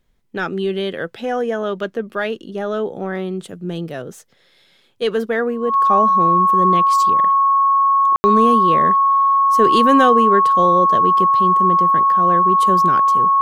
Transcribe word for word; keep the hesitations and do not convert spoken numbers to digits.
not muted or pale yellow, but the bright yellow-orange of mangoes. It was where we would call home for the next year. Only a year, so even though we were told that we could paint them a different color, we chose not to.